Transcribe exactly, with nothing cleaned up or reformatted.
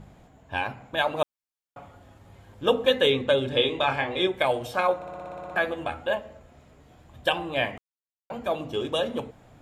Hả? Mấy ông ơi, lúc cái tiền từ thiện bà Hằng yêu cầu sau khai minh bạch đó, trăm ngàn tấn công chửi bới nhục